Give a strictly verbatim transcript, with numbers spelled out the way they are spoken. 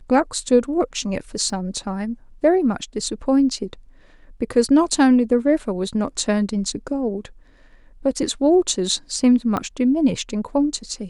Gluck stood watching it for some time, very much disappointed, because not only the river was not turned into gold, but its waters seemed much diminished in quantity.